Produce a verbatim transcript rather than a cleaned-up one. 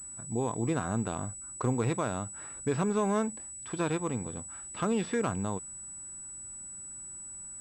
뭐 우리는 안 한다. 그런 거 해봐야. 근데 삼성은 투자를 해버린 거죠. 당연히 수율 안 나오죠.